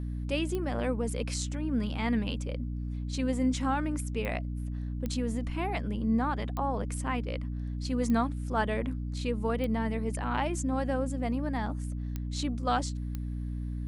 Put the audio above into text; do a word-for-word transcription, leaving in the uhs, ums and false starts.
Daisy Miller was extremely animated. She was in charming spirits, but she was apparently not at all excited. She was not fluttered. She avoided neither his eyes nor those of anyone else. She blushed